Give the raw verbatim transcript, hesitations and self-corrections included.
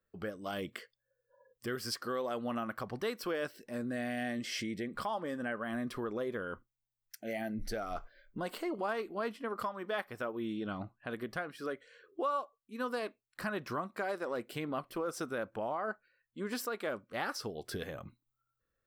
a bit like, there was this girl I went on a couple dates with, and then she didn't call me, and then I ran into her later. And uh, I'm like, hey, why why did you never call me back? I thought we, you know, had a good time. She's like, well, you know that kind of drunk guy that like came up to us at that bar? You were just like a asshole to him.